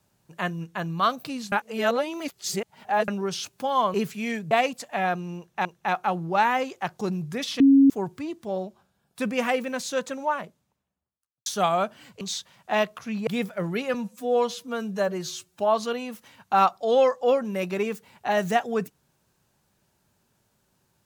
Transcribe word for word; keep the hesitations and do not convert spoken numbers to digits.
and, and monkeys and respond if you get um, a, a way, a condition for people to behave in a certain way. So, it's, uh, create, give a reinforcement that is positive uh, or, or negative uh, that would